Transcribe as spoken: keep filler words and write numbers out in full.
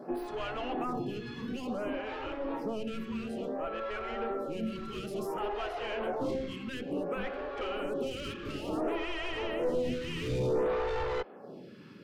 Sois l'embarque de toute grand-mère, je ne vois pas les périls, et montre ce saint-Poitienne, il n'est pour bec que de Paris.